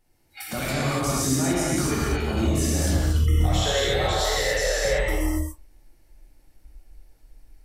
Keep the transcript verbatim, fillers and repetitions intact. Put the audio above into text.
It's nice and quick on the internet. I'll show you how to